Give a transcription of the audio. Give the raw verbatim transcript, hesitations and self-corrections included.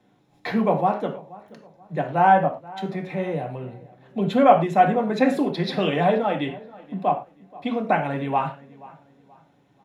คือแบบว่าจะอยากได้แบบชุดเท่ๆอ่ะมึงมึงช่วยแบบดีไซน์ที่มันไม่ใช่สูทเฉยๆให้หน่อยดิแบบพี่คนแต่งอะไรดีวะ